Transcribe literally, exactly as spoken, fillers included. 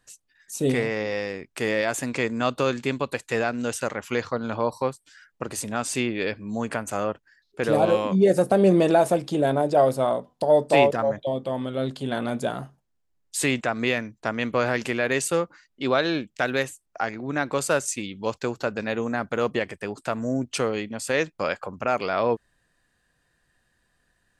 Sí, que, que hacen que no todo el tiempo te esté dando ese reflejo en los ojos, porque si no, sí, es muy cansador. claro. Pero Y esas también me las alquilan allá, o sea, todo, sí, todo, todo, también. todo, todo me lo alquilan allá. Sí, también, también podés alquilar eso. Igual, tal vez alguna cosa, si vos te gusta tener una propia que te gusta mucho y no sé, podés comprarla.